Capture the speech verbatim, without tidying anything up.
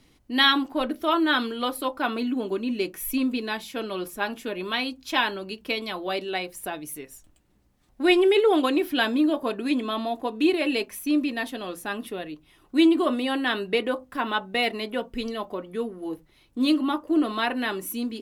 Nam kod tho nam loso kama iluongo ni Lake Simbi National Sanctuary ma ichano gi Kenya Wildlife Services. Winy miluongo ni flamingo kod winy mamoko biro e Lake Simbi National Sanctuary. Winy go miyo nam bedo kama ber ne jopinyno kod jowuoth. Nying makuno mar Nam Simbi